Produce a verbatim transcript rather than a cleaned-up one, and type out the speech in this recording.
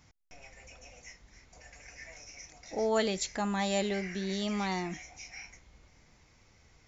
олечка моя любимая